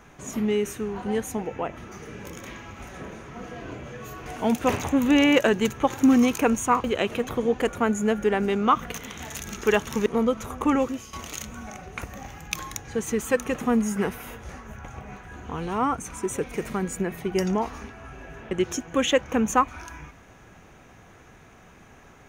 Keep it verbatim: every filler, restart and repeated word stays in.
Si mes souvenirs sont bons, ouais. On peut retrouver euh, des porte-monnaies comme ça à quatre euros quatre-vingt-dix-neuf de la même marque. On peut les retrouver dans d'autres coloris. Ça c'est sept euros quatre-vingt-dix-neuf. Voilà, ça c'est sept euros quatre-vingt-dix-neuf également. Il y a des petites pochettes comme ça.